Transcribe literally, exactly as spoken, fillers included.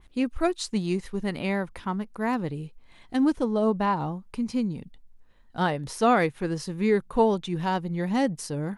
He approached the youth with an air of comic gravity, and with a low bow continued, "I am sorry for the severe cold you have in your head, sir.